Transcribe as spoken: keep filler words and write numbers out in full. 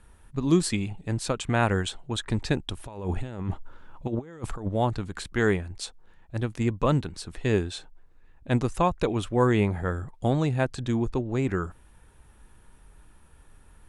But Lucy, in such matters, was content to follow him, aware of her want of experience, and of the abundance of his, and the thought that was worrying her only had to do with a waiter.